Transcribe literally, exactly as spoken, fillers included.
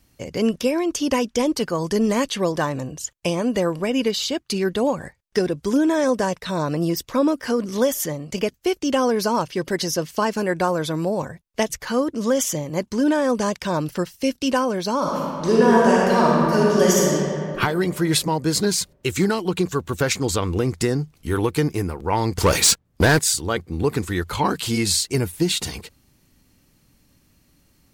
and guaranteed identical to natural diamonds. And they're ready to ship to your door. Go to Blue Nile dot com and use promo code LISTEN to get fifty dollars off your purchase of five hundred dollars or more. That's code LISTEN at Blue Nile dot com for fifty dollars off. Blue Nile dot com, code LISTEN. Hiring for your small business? If you're not looking for professionals on LinkedIn, you're looking in the wrong place. That's like looking for your car keys in a fish tank.